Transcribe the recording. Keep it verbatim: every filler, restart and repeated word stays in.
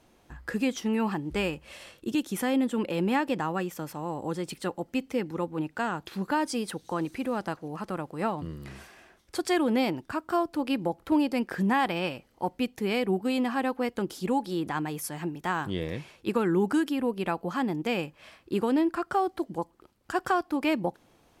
그게 중요한데 이게 기사에는 좀 애매하게 나와 있어서 어제 직접 업비트에 물어보니까 두 가지 조건이 필요하다고 하더라고요. 음. 첫째로는 카카오톡이 먹통이 된 그날에 업비트에 로그인을 하려고 했던 기록이 남아 있어야 합니다. 예. 이걸 로그 기록이라고 하는데 이거는 카카오톡 먹, 카카오톡의 먹